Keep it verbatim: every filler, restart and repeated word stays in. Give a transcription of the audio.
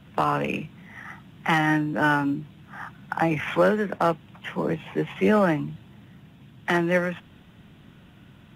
body. And um, I floated up towards the ceiling, and there was